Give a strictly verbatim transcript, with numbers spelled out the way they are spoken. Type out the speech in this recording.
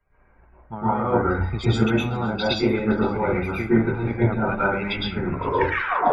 Moreover, his original investigative ability was frequently picked up by the mainstream world.